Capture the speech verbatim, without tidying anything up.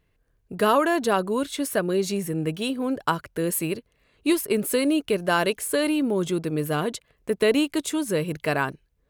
گاؤڈا جاگور چھُ سمٲجی زندگی ہُنٛد اکھ تٲثیر یُس انسٲنی کردارٕکۍ سٲری موجودٕ مزاج تہٕ طریقہٕ چھُ ظٲہر کران۔